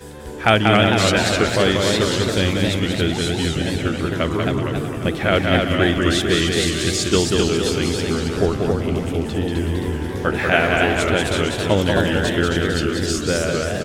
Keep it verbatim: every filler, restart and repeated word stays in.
How do you not sacrifice certain things because you've entered recovery? Like, how do you create the space to still do those things that are important or meaningful to you, or to have those types of culinary experiences that